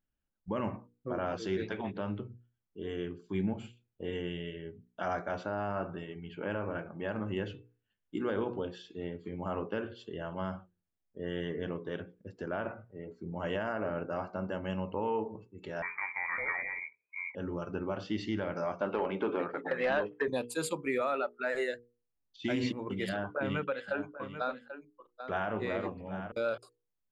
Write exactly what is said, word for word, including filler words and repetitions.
Bueno, Ok, para seguirte ok. contando, eh, fuimos eh, a la casa de mi suegra para cambiarnos y eso. Y luego, pues, eh, fuimos al hotel, se llama eh, el Hotel Estelar. Eh, fuimos allá, la verdad, bastante ameno todo, pues, y queda el lugar del bar, sí, sí, la verdad, bastante bonito, te lo Y tenía, recomiendo. tenía acceso privado a la playa ahí Sí, sí, mismo, porque eso tenía, también me sí, parece algo importante, claro, que claro, no, uno pueda.